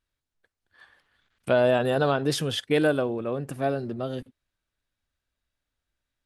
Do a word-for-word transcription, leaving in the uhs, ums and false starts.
فيعني انا ما عنديش مشكلة لو لو انت فعلا دماغك.